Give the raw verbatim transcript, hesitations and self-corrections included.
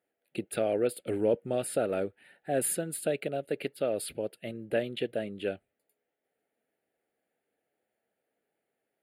Guitarist Rob Marcello has since taken up the guitar spot in Danger Danger.